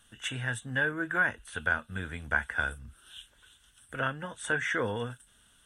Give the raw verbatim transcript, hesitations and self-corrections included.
that she has no regrets about moving back home. But I'm not so sure